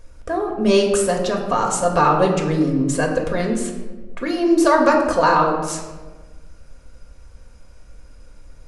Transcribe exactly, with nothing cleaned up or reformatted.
"Don't make such a fuss about a dream," said the prince. "Dreams are but clouds."